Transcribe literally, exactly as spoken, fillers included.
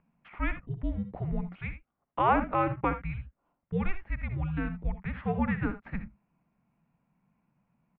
Train উপমুখ্যমন্ত্রী আর আর পাটিল পরিস্থিতি মূল্যায়ন করতে শহরে যাচ্ছেন।